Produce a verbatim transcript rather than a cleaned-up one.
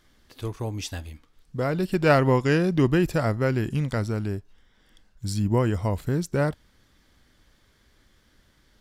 ترک رو میشنویم. بله که در واقع دو بیت اول این غزل زیبای حافظ در